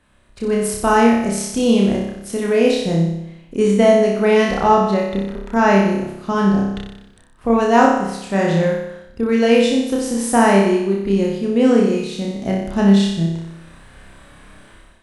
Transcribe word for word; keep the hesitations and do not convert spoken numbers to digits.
To inspire esteem and consideration is then the grand object of propriety of conduct, for without this treasure, the relations of society would be a humiliation and punishment.